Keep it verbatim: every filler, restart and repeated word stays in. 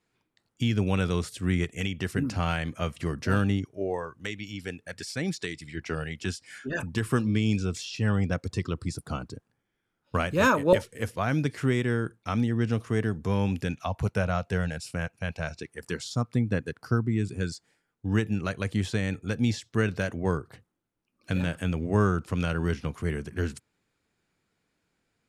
either one of those three at any different time of your journey, or maybe even at the same stage of your journey, just yeah. different means of sharing that particular piece of content, right? Yeah. Well, if, if I'm the creator, I'm the original creator, boom, then I'll put that out there and it's fa- fantastic. If there's something that, that Kirby is, has written, like, like you're saying, let me spread that work and yeah. that, and the word from that original creator. There's